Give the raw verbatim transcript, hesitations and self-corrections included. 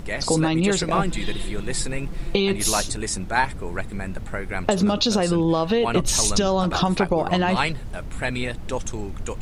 Guests, let nine me years just remind ago. you that if you're listening it's, and you'd like to listen back or recommend the program to as much person, as I love it, it's still uncomfortable. And I at premier dot org dot